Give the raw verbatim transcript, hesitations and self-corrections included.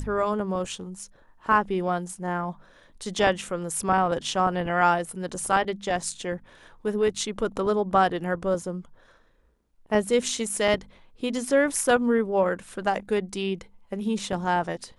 her own emotions, happy ones now, to judge from the smile that shone in her eyes and the decided gesture with which she put the little bud in her bosom, as if she said, "He deserves some reward for that good deed, and he shall have it."